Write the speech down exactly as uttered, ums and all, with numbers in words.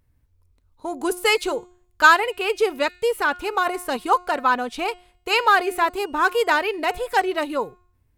હું ગુસ્સે છું કારણ કે જે વ્યક્તિ સાથે મારે સહયોગ કરવાનો છે તે મારી સાથે ભાગીદારી નથી કરી રહ્યો.